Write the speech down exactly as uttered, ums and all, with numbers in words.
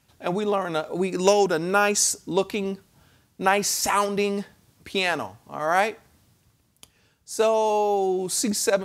and we learn, a, we load a nice looking, nice sounding piano, all right? So C seven